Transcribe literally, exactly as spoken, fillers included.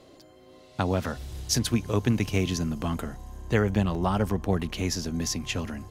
However, since we opened the cages in the bunker, there have been a lot of reported cases of missing children,